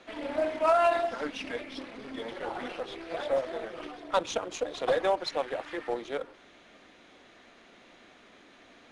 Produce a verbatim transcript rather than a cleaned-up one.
House mix, you know, go beef or something. I'm, I'm sure it's already, obviously I've got a few boys out.